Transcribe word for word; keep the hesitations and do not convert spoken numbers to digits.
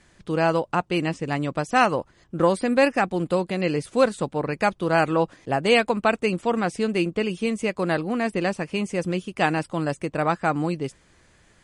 capturado apenas el año pasado. Rosenberg apuntó que en el esfuerzo por recapturarlo, la D E A comparte información de inteligencia con algunas de las agencias mexicanas con las que trabaja muy de